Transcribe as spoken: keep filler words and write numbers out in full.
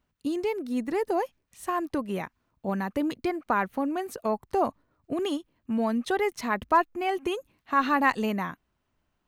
ᱤᱧᱨᱮᱱ ᱜᱤᱫᱽᱨᱟᱹ ᱫᱚᱭ ᱥᱟᱱᱛᱚ ᱜᱮᱭᱟ, ᱚᱱᱟᱛᱮ ᱢᱤᱫᱴᱟᱝ ᱯᱟᱨᱯᱷᱚᱨᱢᱮᱱᱥ ᱚᱠᱛᱚ ᱩᱱᱤ ᱢᱚᱧᱪᱚ ᱨᱮ ᱪᱷᱟᱴᱯᱟᱴ ᱧᱮᱞᱛᱮᱧ ᱦᱟᱦᱟᱲᱟᱜ ᱞᱮᱱᱟ ᱾